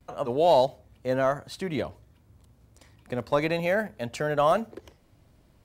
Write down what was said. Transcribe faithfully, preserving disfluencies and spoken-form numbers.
of the wall in our studio. I'm going to plug it in here and turn it on.